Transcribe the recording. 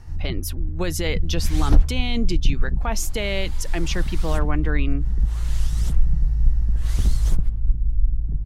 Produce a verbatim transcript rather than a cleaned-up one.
pins? Was it just lumped in? Did you request it? I'm sure people are wondering.